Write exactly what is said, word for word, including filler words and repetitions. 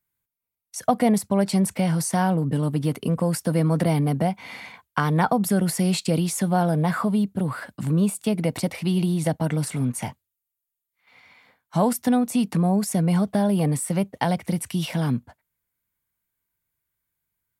Z oken společenského sálu bylo vidět inkoustově modré nebe a na obzoru se ještě rýsoval nachový pruh v místě, kde před chvílí zapadlo slunce. Houstnoucí tmou se myhotal jen svit elektrických lamp.